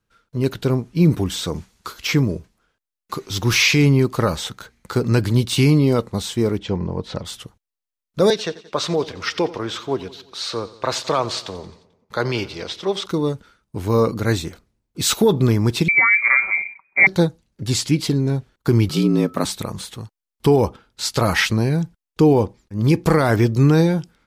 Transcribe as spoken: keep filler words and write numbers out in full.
некоторым импульсом. К чему? К сгущению красок, к нагнетению атмосферы темного царства. Давайте посмотрим, что происходит с пространством комедии Островского в «Грозе». Исходный материал – это действительно комедийное пространство. То страшное, то неправедное,